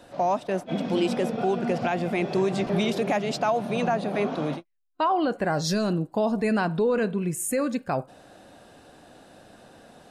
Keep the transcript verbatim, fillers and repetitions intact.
Propostas de políticas públicas para a juventude, visto que a gente está ouvindo a juventude. Paula Trajano, coordenadora do Liceu de Calcaia.